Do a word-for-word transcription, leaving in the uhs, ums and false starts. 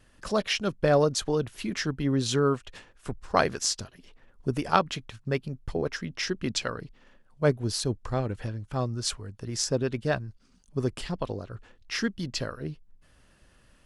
The collection of ballads will in future be reserved for private study, with the object of making poetry tributary. Wegg was so proud of having found this word that he said it again, with a capital letter, tributary.